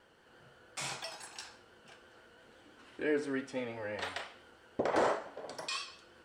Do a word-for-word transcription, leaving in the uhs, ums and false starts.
There's the retaining ring.